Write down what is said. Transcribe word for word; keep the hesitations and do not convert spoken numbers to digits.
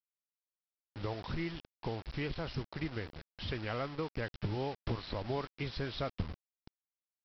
Don Gil confiesa su crimen, señalando que actuó por su amor insensato.